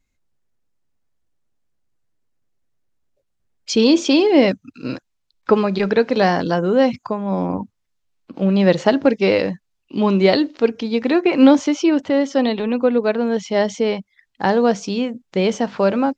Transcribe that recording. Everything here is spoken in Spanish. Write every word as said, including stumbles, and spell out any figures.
Sí, sí, eh, mm, como yo creo que la, la duda es como universal porque mundial, porque yo creo que no sé si ustedes son el único lugar donde se hace algo así de esa forma,